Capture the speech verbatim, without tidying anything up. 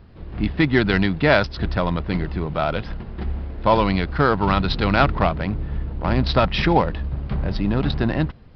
He figured their new guests could tell him a thing or two about it. Following a curve around a stone outcropping, Ryan stopped short as he noticed an entrance.